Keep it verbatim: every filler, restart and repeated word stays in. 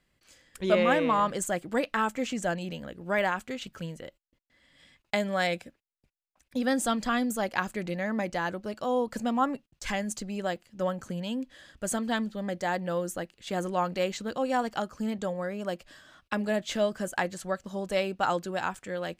But yeah, my yeah, mom yeah. is like, right after she's done eating, like right after, she cleans it. And like, even sometimes like after dinner, my dad will be like, oh, because my mom tends to be like the one cleaning. But sometimes when my dad knows like she has a long day, she'll be like, oh yeah, like I'll clean it, don't worry. Like I'm gonna chill because I just worked the whole day, but I'll do it after like